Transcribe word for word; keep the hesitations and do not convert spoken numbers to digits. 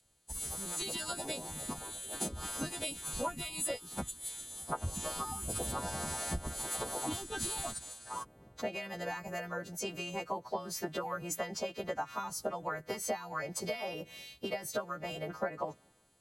D J, look at me. Look at me. More days it. They get him in the back of that emergency vehicle, close the door. He's then taken to the hospital where at this hour and today he does still remain in critical